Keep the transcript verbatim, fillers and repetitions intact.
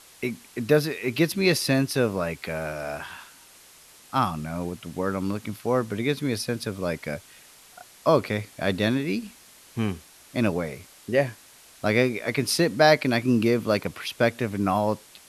It it does it it gives me a sense of, like, uh I don't know what the word I'm looking for, but it gives me a sense of, like, uh, okay, identity Hmm. in a way. Yeah. Like, I I can sit back and I can give, like, a perspective and all